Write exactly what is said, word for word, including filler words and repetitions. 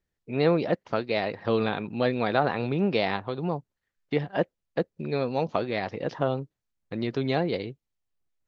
Nếu ít phở gà thường là bên ngoài đó là ăn miếng gà thôi đúng không, chứ ít ít món phở gà thì ít hơn, hình như tôi nhớ vậy.